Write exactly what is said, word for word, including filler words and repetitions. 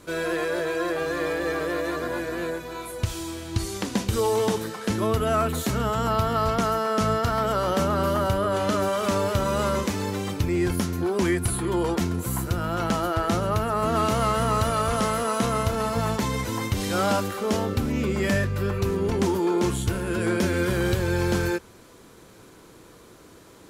Rok koračam niz ulicu sam, kako mi je druže.